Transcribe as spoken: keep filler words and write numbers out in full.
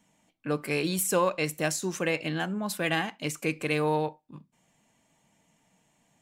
lo que hizo este azufre en la atmósfera es que creó